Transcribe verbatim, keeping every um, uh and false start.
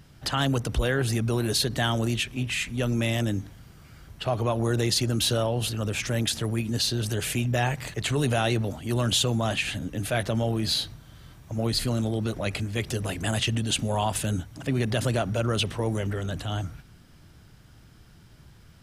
time with the players, the ability to sit down with each each young man and talk about where they see themselves, you know, their strengths, their weaknesses, their feedback. It's really valuable. You learn so much. In fact, I'm always I'm always feeling a little bit like convicted, like, man, I should do this more often. I think we definitely got better as a program during that time.